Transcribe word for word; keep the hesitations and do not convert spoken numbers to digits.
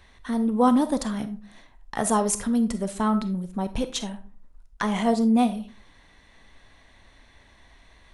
And one other time, as I was coming to the fountain with my pitcher, I heard a neigh.